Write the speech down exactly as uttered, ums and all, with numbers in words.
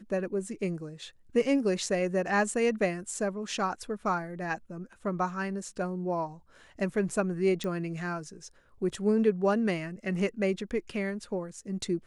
that it was the English. The English say that as they advanced, several shots were fired at them from behind a stone wall and from some of the adjoining houses, which wounded one man and hit Major Pitcairn's horse in two